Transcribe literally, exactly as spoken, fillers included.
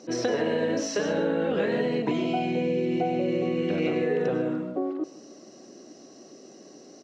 serait bien.